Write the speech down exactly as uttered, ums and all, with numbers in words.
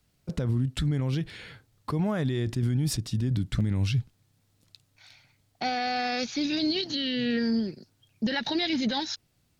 T'as voulu tout mélanger. Comment elle est, t'es venue cette idée de tout mélanger ? euh, C'est venu du, de la première résidence